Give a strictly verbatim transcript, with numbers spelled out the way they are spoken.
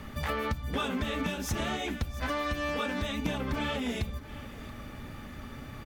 What a man gotta say? What a man gotta pray?